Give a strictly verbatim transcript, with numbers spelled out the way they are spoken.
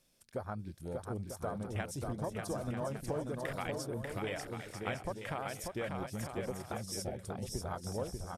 gehandelt wird. Gehandelt und damit herzlich willkommen zu einer neuen Folge Kreis und Quer. Ein Podcast, der mit der Befreiungsseite nicht beraten wollte.